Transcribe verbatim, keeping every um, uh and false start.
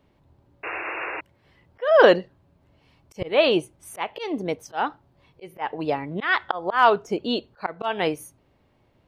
Good. Today's second mitzvah is that we are not allowed to eat karbanos